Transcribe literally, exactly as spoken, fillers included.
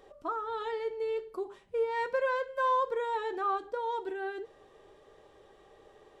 Palniku je brno, brno, dobro.